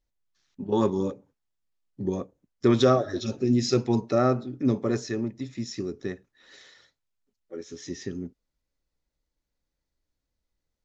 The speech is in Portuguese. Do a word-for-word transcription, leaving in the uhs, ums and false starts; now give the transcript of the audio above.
Boa, boa, boa. Então já, já tenho isso apontado. Não parece ser muito difícil até. Parece assim ser muito.